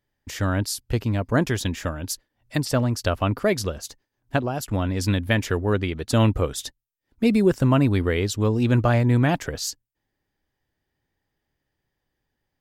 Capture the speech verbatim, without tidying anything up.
insurance, picking up renter's insurance, and selling stuff on Craigslist. That last one is an adventure worthy of its own post. Maybe with the money we raise, we'll even buy a new mattress.